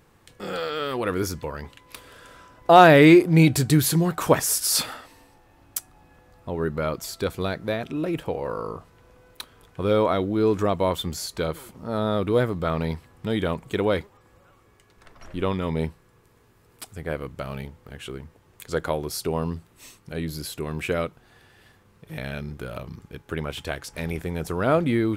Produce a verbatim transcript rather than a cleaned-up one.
Uh, whatever, this is boring. I need to do some more quests. I'll worry about stuff like that later. Although, I will drop off some stuff. Uh, do I have a bounty? No, you don't. Get away. You don't know me. I think I have a bounty, actually. Because I call the storm. I use the storm shout. And um, it pretty much attacks anything that's around you.